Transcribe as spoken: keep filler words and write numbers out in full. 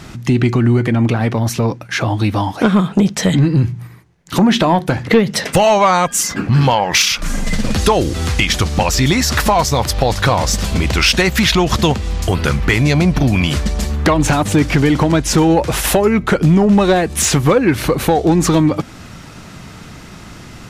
Die bin schauen am Gleibasler Charivari. Aha, nicht so. Mm-mm. Komm, wir starten. Gut. Vorwärts, Marsch! Hier ist der Basilisk Fasnachts-Podcast mit der Steffi Schluchter und dem Benjamin Bruni. Ganz herzlich willkommen zur Folge Nummer zwölf von unserem